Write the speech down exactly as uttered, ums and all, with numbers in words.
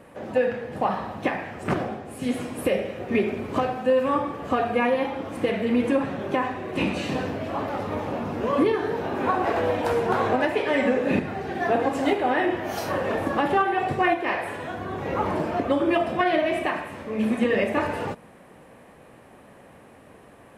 deux, trois, quatre, cinq, six, sept, huit. Rock devant, rock derrière, step demi-tour, quatre, bien. On a fait un et deux. On va continuer quand même. On va faire le mur trois et quatre. Donc mur trois, il y a le restart. Donc je vous dis le restart.